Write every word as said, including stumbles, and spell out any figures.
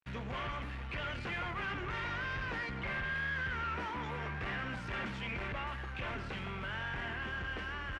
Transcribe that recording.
The one, 'cause you're my girl. I'm searching for, 'cause you're mine.